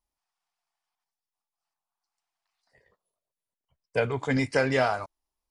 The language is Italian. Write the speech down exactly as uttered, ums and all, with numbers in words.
Traduco in italiano.